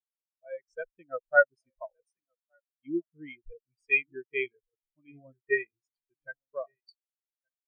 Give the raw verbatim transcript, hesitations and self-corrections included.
By accepting our privacy policy, you agree that we save your data for twenty-one days to detect fraud.